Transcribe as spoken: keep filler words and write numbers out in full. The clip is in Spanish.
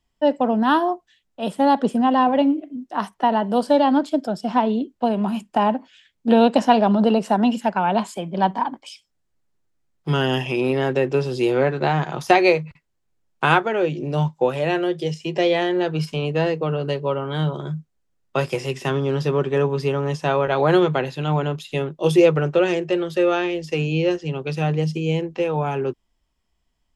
de Coronado, esa la piscina la abren hasta las doce de la noche, entonces ahí podemos estar luego de que salgamos del examen que se acaba a las seis de la tarde. Imagínate, entonces sí es verdad. O sea que, ah, pero nos coge la nochecita ya en la piscinita de, Coro- de Coronado, ¿ah? O es que ese examen yo no sé por qué lo pusieron a esa hora. Bueno, me parece una buena opción. O si de pronto la gente no se va enseguida, sino que se va al día siguiente o al otro.